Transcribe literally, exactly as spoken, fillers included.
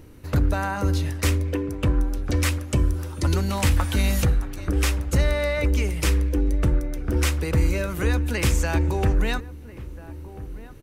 About you. Oh, no, no, I can't take it. Baby, every place I go,